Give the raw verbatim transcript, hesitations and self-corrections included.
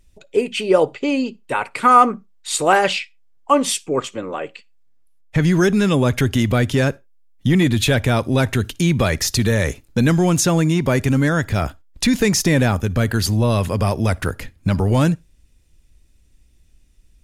H-E-L-P dot com slash unsportsmanlike. Have you ridden an electric e-bike yet? You need to check out Lectric E-Bikes today, the number one selling e-bike in America. Two things stand out that bikers love about Lectric. Number one,